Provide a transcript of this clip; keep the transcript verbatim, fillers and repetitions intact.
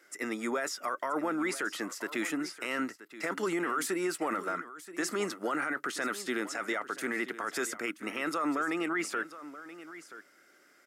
in the U S are R one research institutions, and Temple University is one of them. This means one hundred percent of students have the opportunity to participate in hands-on learning and research